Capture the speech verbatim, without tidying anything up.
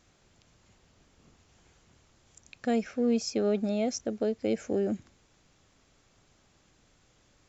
кайфую сегодня я с тобой кайфую